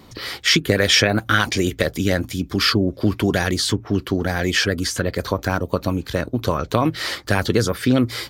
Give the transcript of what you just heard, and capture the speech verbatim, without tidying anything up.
sikeresen átlépett ilyen típusú kulturális, szubkulturális regisztereket, határokat, amikre utaltam. Tehát, hogy ez a film